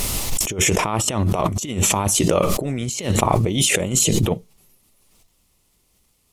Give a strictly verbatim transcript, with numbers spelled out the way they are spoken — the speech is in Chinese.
这是他向党禁发起的公民宪法维权行动。